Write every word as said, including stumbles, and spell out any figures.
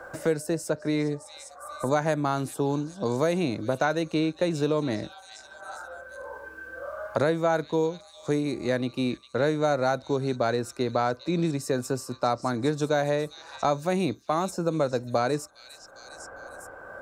फिर से सक्रिय हुआ है मानसून। वहीं बता दें कि कई ज़िलों में रविवार को हुई यानी कि रविवार रात को ही बारिश के बाद तीन डिग्री सेल्सियस तापमान गिर चुका है। अब वहीं पाँच सितंबर तक बारिश